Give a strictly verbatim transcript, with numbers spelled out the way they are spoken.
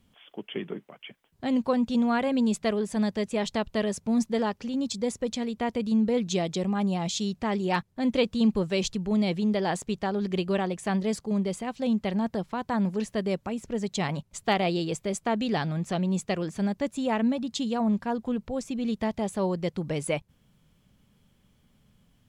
cu cei doi pacienți. În continuare, Ministerul Sănătății așteaptă răspuns de la clinici de specialitate din Belgia, Germania și Italia. Între timp, vești bune vin de la Spitalul Grigore Alexandrescu, unde se află internată fata în vârstă de paisprezece ani. Starea ei este stabilă, anunță Ministerul Sănătății, iar medicii iau în calcul posibilitatea să o detubeze.